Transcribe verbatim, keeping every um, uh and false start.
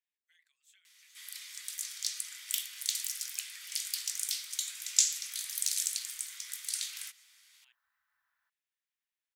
Very cool. So